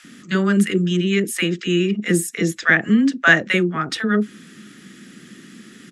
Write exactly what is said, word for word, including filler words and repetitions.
No one's immediate safety is is threatened, but they want to re